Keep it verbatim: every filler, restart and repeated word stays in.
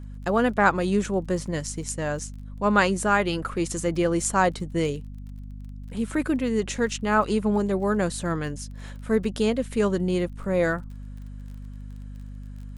I went about my usual business, he says, while my anxiety increased as I daily sighed to thee. He frequented the church now even when there were no sermons, for he began to feel the need of prayer.